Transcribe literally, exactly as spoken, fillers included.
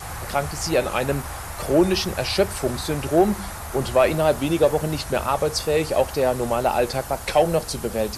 erkrankte sie an einem chronischen Erschöpfungssyndrom und war innerhalb weniger Wochen nicht mehr arbeitsfähig. Auch der normale Alltag war kaum noch zu bewältigen.